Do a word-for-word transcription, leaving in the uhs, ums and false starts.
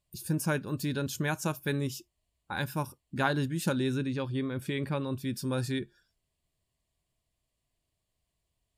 ich finde es halt irgendwie dann schmerzhaft, wenn ich einfach geile Bücher lese, die ich auch jedem empfehlen kann und wie zum Beispiel